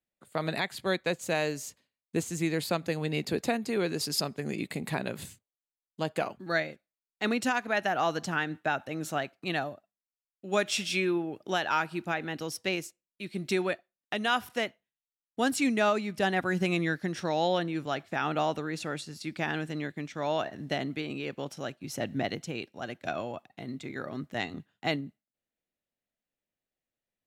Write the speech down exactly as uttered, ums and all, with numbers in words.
from an expert that says this is either something we need to attend to or this is something that you can kind of let go. Right. And we talk about that all the time about things like, you know, what should you let occupy mental space? You can do it enough that once you know you've done everything in your control and you've like found all the resources you can within your control, and then being able to, like you said, meditate, let it go and do your own thing. And